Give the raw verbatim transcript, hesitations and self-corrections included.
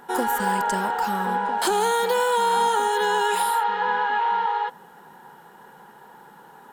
Amplify dot com.